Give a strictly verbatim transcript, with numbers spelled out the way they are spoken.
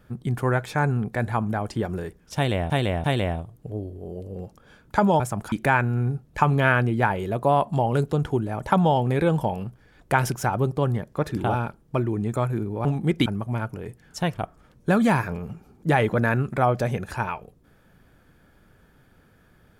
introduction การทำดาวเทียมเลยใช่แล้วใช่แล้วใช่แล้วโอ้ถ้ามองสำคัญการทำงานใหญ่ๆแล้วก็มองเรื่องต้นทุนแล้วถ้ามองในเรื่องของการศึกษาเบื้องต้นเนี่ยก็ถือว่าบอลลูนนี้ก็ถือว่ามิติมากๆเลยใช่ครับแล้วอย่างใหญ่กว่านั้นเราจะเห็นข่าว